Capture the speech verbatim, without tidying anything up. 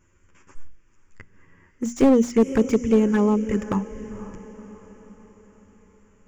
сделай свет потеплее на лампе два